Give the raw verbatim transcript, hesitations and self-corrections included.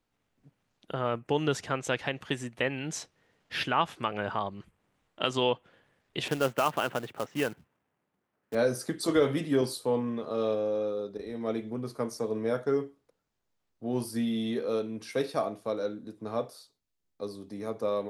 äh, Bundeskanzler, kein Präsident Schlafmangel haben. Also, ich finde, das darf einfach nicht passieren. Ja, es gibt sogar Videos von äh, der ehemaligen Bundeskanzlerin Merkel, wo sie äh, einen Schwächeanfall erlitten hat. Also die hat da